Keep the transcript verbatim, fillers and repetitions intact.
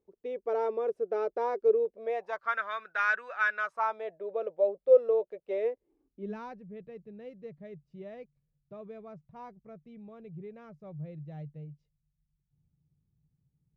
व्यक्ति परामर्शदाताक रूप में जखन हम दारू आ नशा में डूबल बहुतो लोक के इलाज भेटैत नहीं देखैत छियैक तऽ व्यवस्थाक प्रति मन घृणा सँ भरि जाइत अछि।